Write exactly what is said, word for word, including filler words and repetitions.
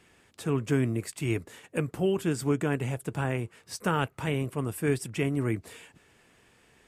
till June next year. Importers were going to have to pay, start paying from the first of January.